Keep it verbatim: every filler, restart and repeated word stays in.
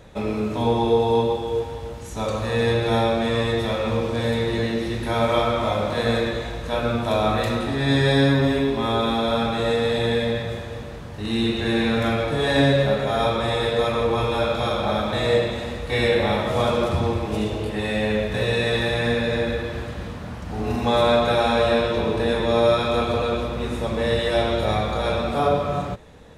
Umada